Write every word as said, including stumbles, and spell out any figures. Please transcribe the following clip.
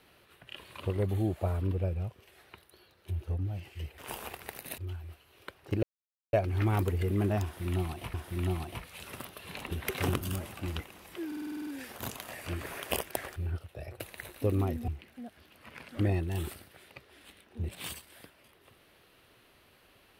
เขาเลยบู่ปลามันบ่ได้แล้วถมไว้ดิมาทีแรกนะมาบริเห็นมันได้หน่อยหน่อยหน่อยนี่นะก็แตกต้นไม้ต้นแม่นั่นนี่